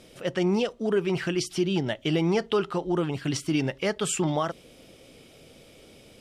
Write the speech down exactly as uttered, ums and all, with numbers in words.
Это не уровень холестерина или не только уровень холестерина, это суммарный